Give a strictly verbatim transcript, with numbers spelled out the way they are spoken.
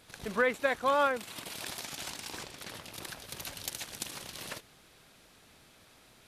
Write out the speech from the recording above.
Embrace that climb.